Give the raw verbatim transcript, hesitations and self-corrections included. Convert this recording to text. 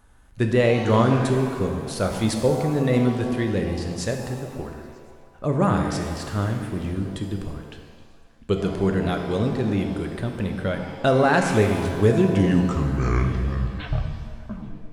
The day drawing to a close, Safie spoke in the name of the three ladies and said to the porter, "Arise, it is time for you to depart." But the porter, not willing to leave good company, cried, "Alas, ladies, whither do you command?"